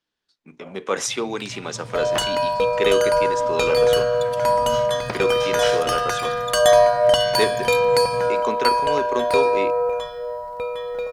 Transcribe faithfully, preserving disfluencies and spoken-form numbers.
Me me pareció buenísima esa frase, sí, y, y creo que tienes toda la razón. Creo que tienes toda la razón. De, de- encontrar como de pronto eh,